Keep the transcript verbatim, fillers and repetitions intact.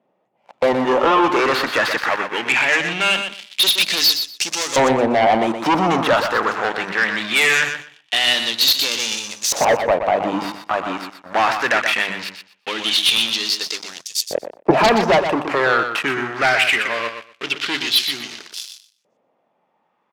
And the early data suggests it probably will be higher than that, just because people are going in there and they didn't adjust their withholding during the year, and they're just getting sideswiped by these by these lost deductions or these changes that they were anticipating. And how does that compare to last year or, or the previous few years?